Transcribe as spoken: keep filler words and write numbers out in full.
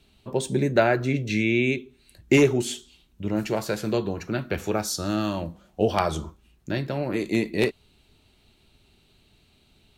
a possibilidade de erros durante o acesso endodôntico, né? Perfuração ou rasgo, né? Então, é, é,